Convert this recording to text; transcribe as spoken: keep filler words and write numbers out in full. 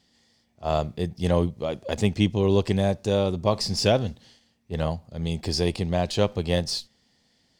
Um, it, you know, I, I think people are looking at uh, the Bucks in seven. You know, I mean, because they can match up against